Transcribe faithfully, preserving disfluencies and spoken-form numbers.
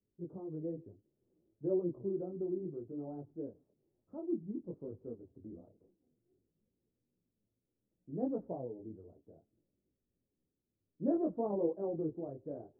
your congregation. They'll include unbelievers, and they'll ask this: how would you prefer service to be like? Never follow a leader like that. Never follow elders like that.